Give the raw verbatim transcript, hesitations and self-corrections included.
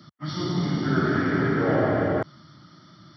This is the journey of God.